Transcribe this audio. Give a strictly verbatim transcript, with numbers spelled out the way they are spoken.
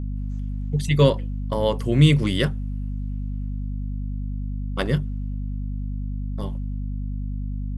혹시 이거 어 도미구이야? 아니야? 어.